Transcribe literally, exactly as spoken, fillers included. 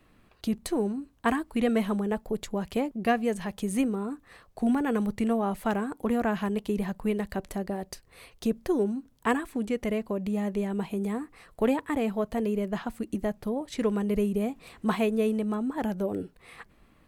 Kiptum arakuire me hamwe na coach wake Gavious Hakizima kumana na mutino wa bara uria urahanĩkĩire hakuhĩ na Kaptagat. Kiptum arabunjĩte rekodi ya thĩ ya mahenya kuria arehotanĩire thahabu ithatũ cirumanĩrĩire mahenya-inĩ ma marathon.